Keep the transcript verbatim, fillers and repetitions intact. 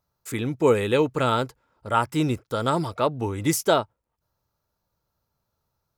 Film पळयले उपरांत रातीं न्हिदतना म्हाका भंय दिसता.